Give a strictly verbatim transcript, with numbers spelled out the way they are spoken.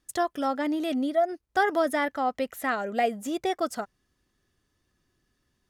Stock लगानीले निरन्तर बजारका अपेक्षाहरूलाई जितेको छ।